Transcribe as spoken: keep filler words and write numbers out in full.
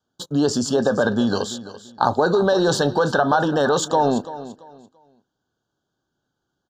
diecisiete perdidos. A juego y medio se encuentra Marineros con